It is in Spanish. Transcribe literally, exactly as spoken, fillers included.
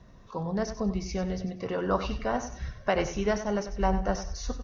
con unas condiciones meteorológicas parecidas a las plantas